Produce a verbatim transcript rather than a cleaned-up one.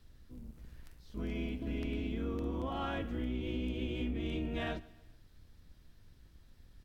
Sweetly you are dreaming as